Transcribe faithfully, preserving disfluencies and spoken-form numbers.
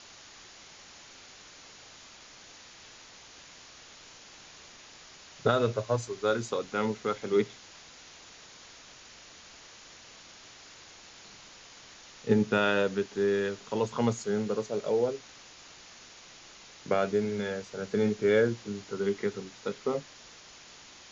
لا ده التخصص ده لسه قدامه شوية حلوين. انت بتخلص خمس سنين دراسة الأول، بعدين سنتين امتياز تنزل تدريب كده في المستشفى،